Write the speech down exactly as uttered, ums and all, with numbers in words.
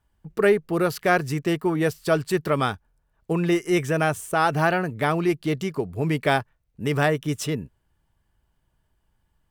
थुप्रै पुरस्कार जितेको यस चलचित्रमा उनले एकजना साधारण गाउँले केटीको भूमिका निभाएकी छिन्।